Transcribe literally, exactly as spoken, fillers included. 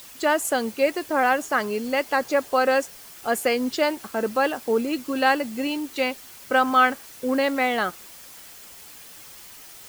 च्या संकेतथळार सांगिल्लें ताचे परस ॲसेन्शन हर्बल होली गुलाल ग्रीन चें प्रमाण उणें मेळ्ळां.